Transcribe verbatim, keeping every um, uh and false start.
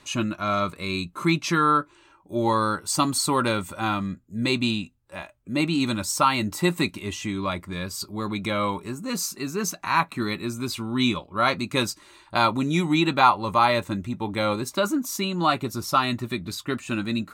of a creature or some sort of um, maybe uh, maybe even a scientific issue like this, where we go, is this is this accurate? Is this real? Right? Because uh, when you read about Leviathan, people go, this doesn't seem like it's a scientific description of any